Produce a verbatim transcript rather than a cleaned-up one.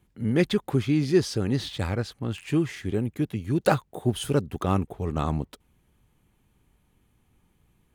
مےٚ چھےٚ خوشی ز سٲنس شہرس منٛز چھ شرین کیُتھ یوتاہ خوبصورت دکان کھولنہٕ آمت۔